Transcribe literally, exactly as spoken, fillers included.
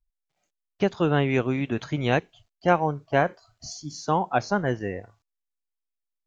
quatre-vingt-huit rue de Trignac, quarante-quatre, six cents à Saint-Nazaire